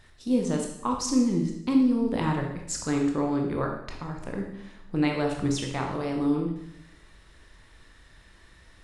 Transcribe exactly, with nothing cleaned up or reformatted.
"He is as obstinate as any old adder," exclaimed Roland Yorke to Arthur, when they left Mister Galloway alone.